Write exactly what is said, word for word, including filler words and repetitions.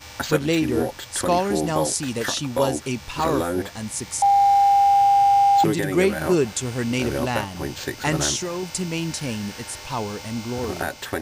But later, scholars now see that she was a powerful and successful. She did great good to her native land and strove to maintain its power and glory.